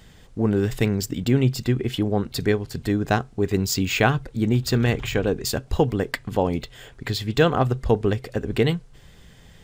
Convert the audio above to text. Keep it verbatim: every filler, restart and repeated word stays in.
One of the things that you do need to do if you want to be able to do that within C sharp, you need to make sure that it's a public void, because if you don't have the public at the beginning,